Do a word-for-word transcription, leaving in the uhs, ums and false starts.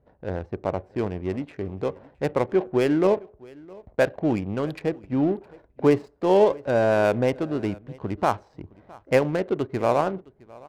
eh, separazione e via dicendo, è proprio quello per cui non c'è più questo eh, metodo dei piccoli passi. È un metodo che va avanti